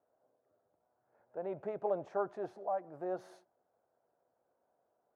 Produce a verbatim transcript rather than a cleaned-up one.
They need people in churches like this